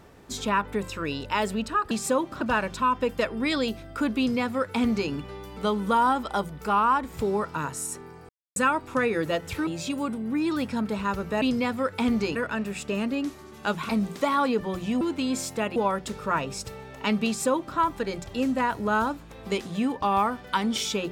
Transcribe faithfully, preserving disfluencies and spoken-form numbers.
Chapter three, as we talk so about a topic that really could be never ending, the love of God for us. It's our prayer that through these you would really come to have a better, never ending understanding of how valuable you these studies are to Christ, and be so confident in that love that you are unshakable.